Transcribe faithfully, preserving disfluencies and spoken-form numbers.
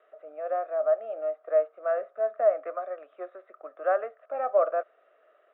Señora Rabani, nuestra estimada experta en temas religiosos y culturales, para abordar